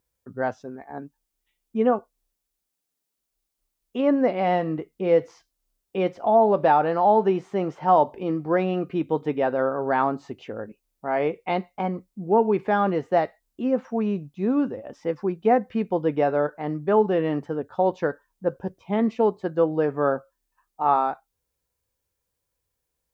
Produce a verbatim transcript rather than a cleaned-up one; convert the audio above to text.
progressing. And, you know, in the end, it's it's all about, and all these things help in bringing people together around security, right? And and what we found is that if we do this, if we get people together and build it into the culture, the potential to deliver uh,